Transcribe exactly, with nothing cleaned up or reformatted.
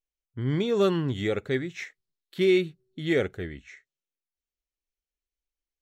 Милан Еркович, Кей Еркович.